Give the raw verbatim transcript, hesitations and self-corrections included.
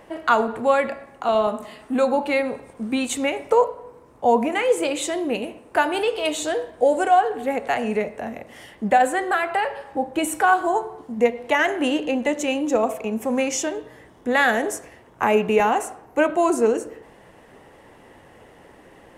outward लोगों के बीच में, तो ऑर्गेनाइजेशन में कम्युनिकेशन ओवरऑल रहता ही रहता है, डजंट मैटर वो किसका हो, there can be interchange of information, plans, ideas, proposals